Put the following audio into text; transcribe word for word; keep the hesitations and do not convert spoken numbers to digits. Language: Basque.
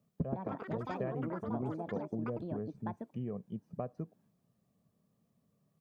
Praka, goizteari buruzko ulertu ezin zion hitz batzuk